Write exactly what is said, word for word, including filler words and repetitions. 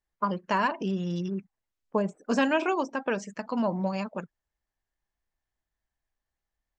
alta y pues, o sea, no es robusta, pero sí está como muy acuerpada.